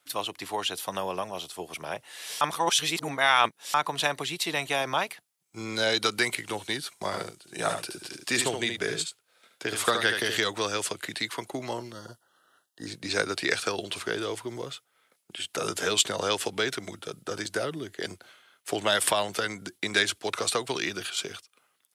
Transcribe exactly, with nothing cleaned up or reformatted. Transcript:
Het was op die voorzet van Noah Lang was het volgens mij. Am gros gezien maar om zijn positie, denk jij, Mike? Nee, dat denk ik nog niet. Maar ja, het, het, het is nog niet best. Tegen Frankrijk kreeg je ook wel heel veel kritiek van Koeman. Uh, die, die zei dat hij echt heel ontevreden over hem was. Dus dat het heel snel heel veel beter moet, dat, dat is duidelijk. En volgens mij heeft Valentijn in deze podcast ook wel eerder gezegd.